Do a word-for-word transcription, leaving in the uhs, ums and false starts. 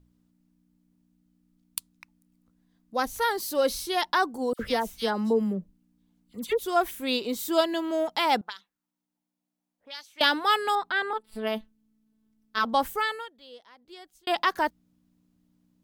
Wasan nsuohye agu hweaseammɔ mu. Nsuo firi nsuo no mu eba. Hweaseammɔ no ano tre. Abofra no de ade tire aka